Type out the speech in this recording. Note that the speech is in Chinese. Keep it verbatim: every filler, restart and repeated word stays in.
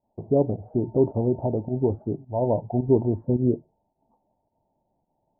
标本室都成为他的工作室，往往工作至深夜。